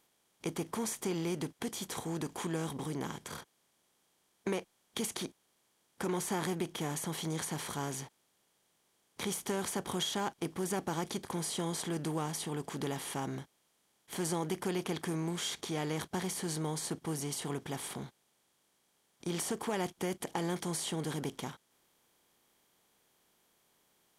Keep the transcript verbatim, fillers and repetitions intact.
était constellée de petits trous de couleur brunâtre. Mais qu'est-ce qui... commença Rebecca sans finir sa phrase. Krister s'approcha et posa par acquis de conscience le doigt sur le cou de la femme, faisant décoller quelques mouches qui allèrent paresseusement se poser sur le plafond. Il secoua la tête à l'intention de Rebecca.